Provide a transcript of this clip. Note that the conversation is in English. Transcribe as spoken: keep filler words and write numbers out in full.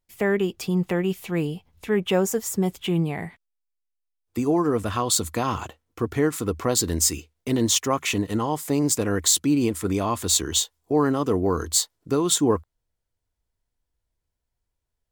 third, eighteen thirty-three, through Joseph Smith, Junior The order of the house of God, prepared for the presidency, in instruction in all things that are expedient for the officers, or in other words, those who are